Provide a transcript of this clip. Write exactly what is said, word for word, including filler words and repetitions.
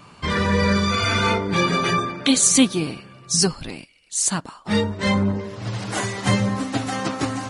قصه زهره صبا.